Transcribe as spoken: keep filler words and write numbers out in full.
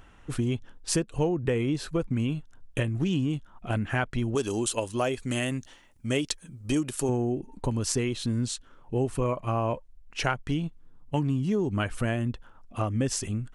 movie Sitho Days with me, and we, unhappy widows of life men, made beautiful conversations over our chappy. Only you, my friend, are missing.